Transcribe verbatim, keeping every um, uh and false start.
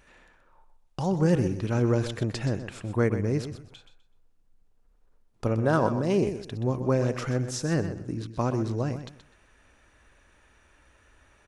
Already did I rest content from great amazement, but am now amazed in what way I transcend these bodies' light.